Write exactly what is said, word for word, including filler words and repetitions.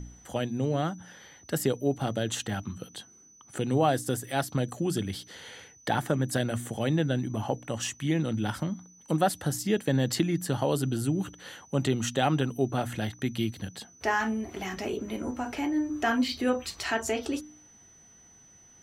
Freund Noah, dass ihr Opa bald sterben wird. Für Noah ist das erstmal gruselig. Darf er mit seiner Freundin dann überhaupt noch spielen und lachen? Und was passiert, wenn er Tilly zu Hause besucht und dem sterbenden Opa vielleicht begegnet? Dann lernt er eben den Opa kennen, dann stirbt tatsächlich